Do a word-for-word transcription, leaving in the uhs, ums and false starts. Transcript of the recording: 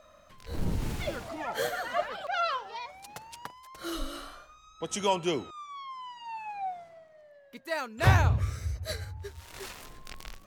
Here, come on. What you gonna do? Get down now!